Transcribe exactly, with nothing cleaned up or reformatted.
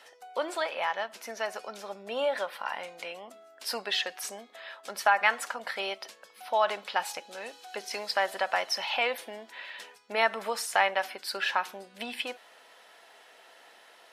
unsere Erde bzw. unsere Meere vor allen Dingen zu beschützen, und zwar ganz konkret vor dem Plastikmüll, beziehungsweise dabei zu helfen, mehr Bewusstsein dafür zu schaffen, wie viel